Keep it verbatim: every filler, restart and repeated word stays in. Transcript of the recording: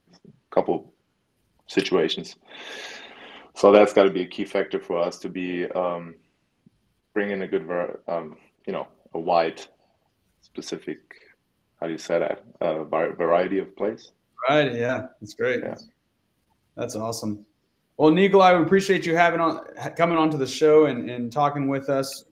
couple situations. So that's got to be a key factor for us to be um, bring in a good, um, you know, a wide, specific, how do you say that, uh, variety of plays. Right. Yeah, that's great. Yeah. That's awesome. Well, Nikolai, we appreciate you having on coming onto the show and, and talking with us.